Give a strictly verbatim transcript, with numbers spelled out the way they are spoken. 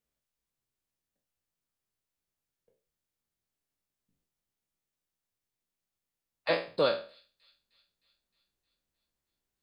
哎，对。